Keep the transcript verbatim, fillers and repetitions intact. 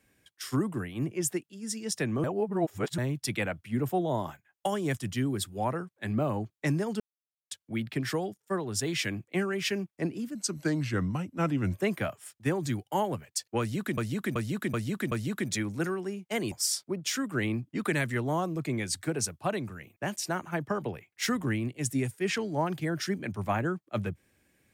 TruGreen is the easiest and most mowable way to get a beautiful lawn. All you have to do is water and mow, and they'll do weed control, fertilization, aeration, and even some things you might not even think of. They'll do all of it. Well, you can, well, you can, well, you can, well, you can, well, you can do literally anything. With TruGreen, you can have your lawn looking as good as a putting green. That's not hyperbole. TruGreen is the official lawn care treatment provider of the